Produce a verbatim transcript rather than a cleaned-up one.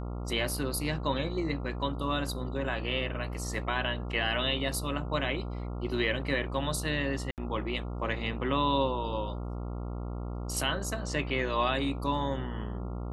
Se asocia con él y después con todo el asunto de la guerra, que se separan, quedaron ellas solas por ahí y tuvieron que ver cómo se desenvolvían. Por ejemplo, Sansa se quedó ahí con